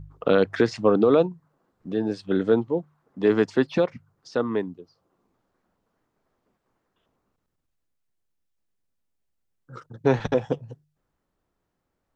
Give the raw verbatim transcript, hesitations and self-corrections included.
آه، كريستوفر نولان، دينيس فيلفينفو، ديفيد فيتشر، سام مينديز.